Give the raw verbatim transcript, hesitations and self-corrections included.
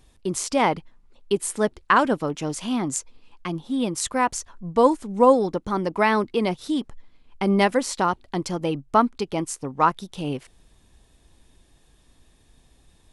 Instead, it slipped out of Ojo's hands, and he and Scraps both rolled upon the ground in a heap and never stopped until they bumped against the rocky cave.